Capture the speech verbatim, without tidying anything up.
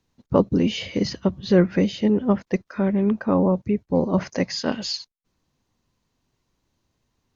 published his observations of the Karankawa people of Texas.